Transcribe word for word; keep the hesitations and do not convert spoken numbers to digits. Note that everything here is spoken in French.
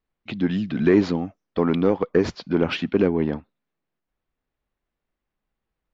de l'île de Laysan dans le nord-est de l'archipel hawaïen.